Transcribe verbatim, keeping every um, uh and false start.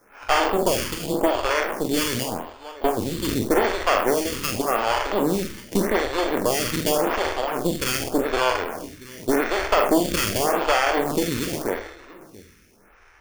A compartilho do complexo D N A, convite de treze padrões de diagnóstico que serviu de base para os setores do tráfico de drogas. Ele destacou trabalhos da área de inteligência.